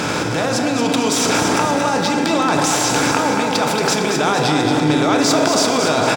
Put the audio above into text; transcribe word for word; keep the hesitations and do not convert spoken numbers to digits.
dez minutos, aula de Pilates. Aumente a flexibilidade, melhore sua postura.